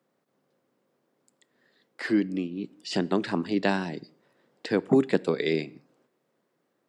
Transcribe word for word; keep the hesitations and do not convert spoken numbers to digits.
คืนนี้ฉันต้องทำให้ได้เธอพูดกับตัวเอง